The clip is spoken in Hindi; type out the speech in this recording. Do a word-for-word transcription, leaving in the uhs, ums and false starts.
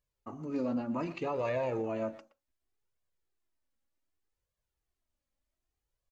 मूवी गाना है भाई, क्या गाया है वो आयत।